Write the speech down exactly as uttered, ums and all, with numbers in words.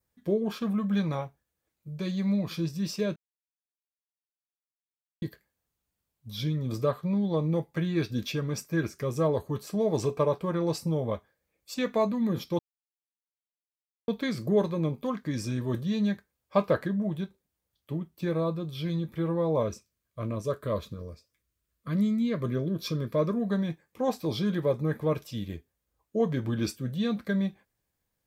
по уши влюблена. Да ему шестьдесят. Джинни вздохнула, но прежде чем Эстель сказала хоть слово, затараторила снова. Все подумают, что ты с Гордоном только из-за его денег, а так и будет. Тут тирада Джинни прервалась. Она закашлялась. Они не были лучшими подругами, просто жили в одной квартире. Обе были студентками,